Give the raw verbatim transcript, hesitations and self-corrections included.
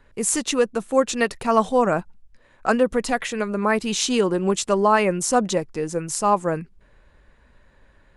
is situate the fortunate Kalahora, under protection of the mighty shield in which the lion subject is and sovereign.